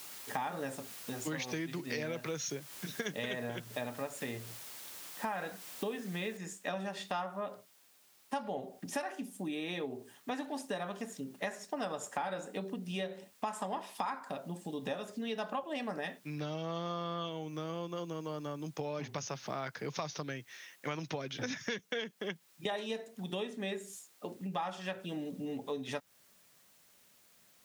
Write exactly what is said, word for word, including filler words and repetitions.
caro nessa... nessa Gostei do dele, era né? pra ser. Era, era pra ser. Cara, dois meses ela já estava... Tá bom, será que fui eu? Mas eu considerava que, assim, essas panelas caras, eu podia passar uma faca no fundo delas que não ia dar problema, né? Não, não, não, não, não, não, não pode passar faca. Eu faço também, mas não pode. E aí, por dois meses, embaixo já tinha um... um já